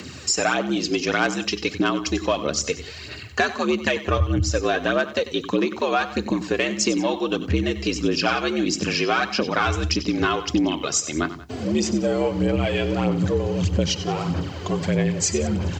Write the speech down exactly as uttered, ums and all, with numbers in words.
saradnji između različitih naučnih oblasti. Kako vi taj problem sagledavate i koliko ovakve konferencije mogu doprineti izbližavanju istraživača u različitim naučnim oblastima? Mislim da je ovo bila jedna vrlo uspešna konferencija